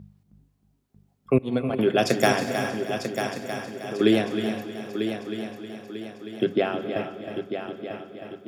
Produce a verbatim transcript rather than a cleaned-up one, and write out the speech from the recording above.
พรุ่งนี้มันวันหยุดราชการหยุดราชการรู้หรือยังหยุดยาวหยุดยาวหยุดยาว